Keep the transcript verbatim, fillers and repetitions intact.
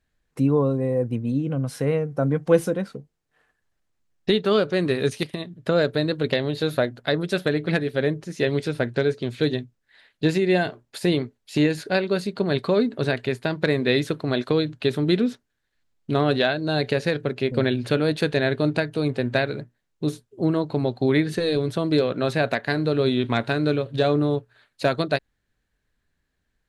Activo de divino, no sé, también puede ser eso. Sí, todo depende, es que todo depende porque hay muchos fact- hay muchas películas diferentes y hay muchos factores que influyen. Yo sí diría, sí, si es algo así como el COVID, o sea, que es tan prendedizo como el COVID, que es un virus, no, ya nada que hacer, porque con Sí. el solo hecho de tener contacto, intentar us- uno como cubrirse de un zombie o no sé, atacándolo y matándolo, ya uno se va a contagiar.